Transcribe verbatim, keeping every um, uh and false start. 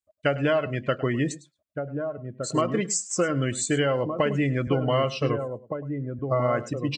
А для армии такой есть? Смотрите сцену из сериала «Падение дома Ашеров». А, типичный